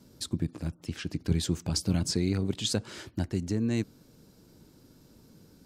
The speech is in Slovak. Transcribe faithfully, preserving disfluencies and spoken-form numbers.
Biskupy, tí všetci, ktorí sú v pastorácii, hovoríte, že sa na tej dennej